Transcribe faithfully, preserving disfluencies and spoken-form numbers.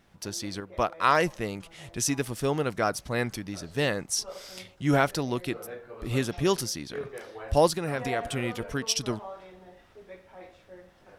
to Caesar. But I think to see the fulfillment of God's plan through these events, you have to look at his appeal to Caesar. Paul's going to have the opportunity to preach to the